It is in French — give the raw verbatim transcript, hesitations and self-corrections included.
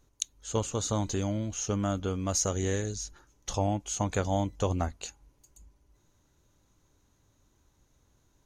cent soixante et onze chemin de Massariès, trente, cent quarante Tornac